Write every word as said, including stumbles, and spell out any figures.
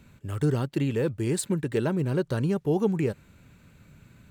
நடு ராத்திரியில பேஸ்மெண்டுக்கு எல்லாம் என்னால தனியா போக முடியாது.